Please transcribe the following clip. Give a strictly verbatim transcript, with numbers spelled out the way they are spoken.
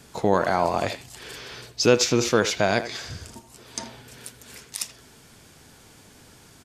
core ally. So that's for the first pack.